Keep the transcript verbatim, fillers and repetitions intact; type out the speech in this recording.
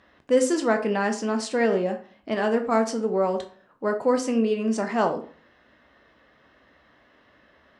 This is recognized in Australia and other parts of the world where coursing meetings are held.